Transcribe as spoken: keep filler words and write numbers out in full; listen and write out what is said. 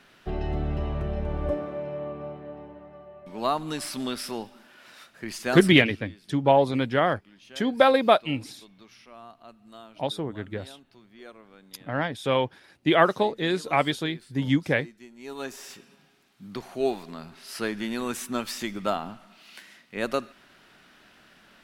Could be anything. Two balls in a jar. Two belly buttons. Also a good guess. All right, so the article is obviously the U K.